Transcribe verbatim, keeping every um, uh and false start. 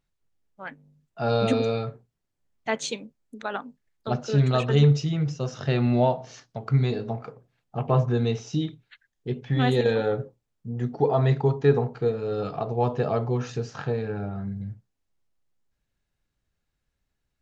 Ouais. Du coup, Euh, ta team. Voilà. la Donc, euh, team, tu vas la choisir. Dream Team, ça serait moi, donc, mes, donc à la place de Messi. Et Ouais, puis, c'est ça. euh, du coup, à mes côtés, donc euh, à droite et à gauche, ce serait, euh,